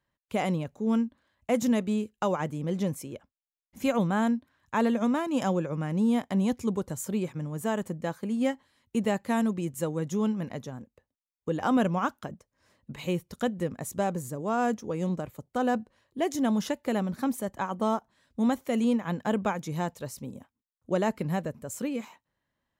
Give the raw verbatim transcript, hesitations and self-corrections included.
كأن يكون أجنبي أو عديم الجنسية. في عمان، على العماني أو العمانية أن يطلبوا تصريح من وزارة الداخلية إذا كانوا بيتزوجون من أجانب، والأمر معقد بحيث تقدم أسباب الزواج وينظر في الطلب لجنة مشكلة من خمسة أعضاء ممثلين عن أربع جهات رسمية. ولكن هذا التصريح